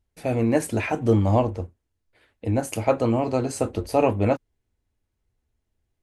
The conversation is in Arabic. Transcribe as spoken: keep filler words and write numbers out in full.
فاهم؟ الناس لحد النهارده، الناس لحد النهارده لسه بتتصرف بنفس